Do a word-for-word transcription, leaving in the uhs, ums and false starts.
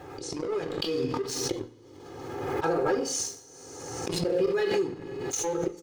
is zero and k equals ten. Otherwise, if the p-value for this